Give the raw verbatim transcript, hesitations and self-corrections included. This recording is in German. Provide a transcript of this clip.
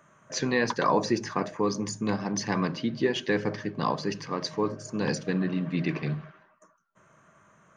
Zunächst der Aufsichtsratsvorsitzende Hans-Hermann Tiedje, stellvertretender Aufsichtsratsvorsitzender ist Wendelin Wiedeking.